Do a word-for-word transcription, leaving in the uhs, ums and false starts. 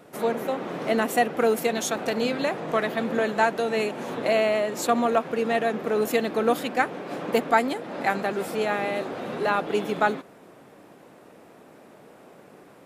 Esfuerzo en hacer producciones sostenibles, por ejemplo el dato de eh, somos los primeros en producción ecológica de España, Andalucía es la principal.